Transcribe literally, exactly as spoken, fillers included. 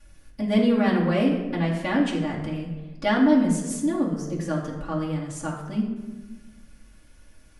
And then you ran away, and I found you that day, down by Missus Snow's, exulted Pollyanna softly.